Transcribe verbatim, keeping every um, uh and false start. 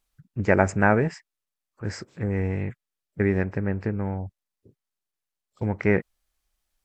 Ya las naves, pues eh, evidentemente no, como que